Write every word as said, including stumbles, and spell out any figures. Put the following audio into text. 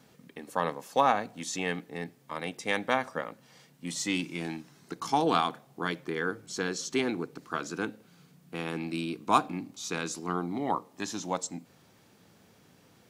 in front of a flag, you see them in, on a tan background. You see in the call out right there says stand with the president, and the button says learn more. This is what's